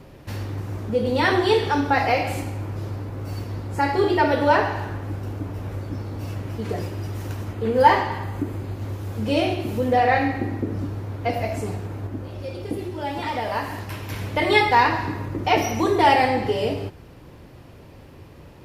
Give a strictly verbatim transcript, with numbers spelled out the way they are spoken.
Jadinya min empat x satu ditambah dua tiga. Inilah G bundaran f(x)-nya. Jadi kesimpulannya adalah ternyata f bundaran G